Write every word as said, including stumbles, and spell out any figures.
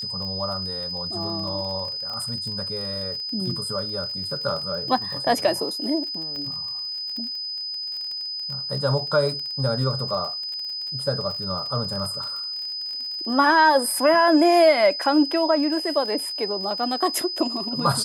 子供もおらんで、もう自分の遊び賃だけキープすればいいやっていう人だったら、それはまあ、確かにそうですね。うん、じゃあもう一回なんか留学とか行きたいとかっていうのはあるんちゃいますか？まあそれはね環境が許せばですけどなかなかちょっとまあ